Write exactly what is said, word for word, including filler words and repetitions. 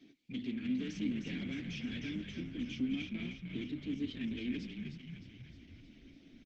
Mit den Ansässigen Server, Schneidern, Tuch und Schuhmacher bildete sich ein reges